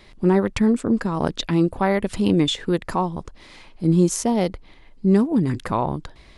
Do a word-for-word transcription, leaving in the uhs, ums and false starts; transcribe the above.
When I returned from college, I inquired of Hamish who had called, and he said no one had called.